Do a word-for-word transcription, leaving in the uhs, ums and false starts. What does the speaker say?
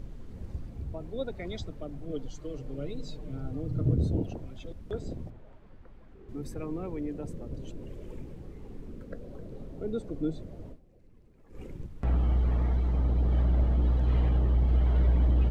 Погода, конечно, подводит, что уж говорить. Ну вот какое-то солнышко началось, но все равно его недостаточно. Пойду скупнусь.